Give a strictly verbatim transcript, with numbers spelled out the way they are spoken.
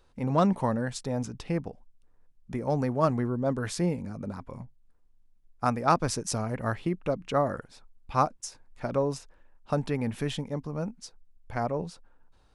In one corner stands a table, the only one we remember seeing on the Napo. On the opposite side are heaped up jars, pots, kettles, hunting and fishing implements, paddles,